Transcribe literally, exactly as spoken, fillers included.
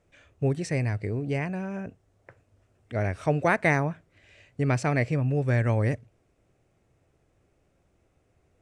Mua chiếc xe nào, kiểu, giá nó, gọi là, không quá cao á, nhưng mà sau này khi mà mua về rồi á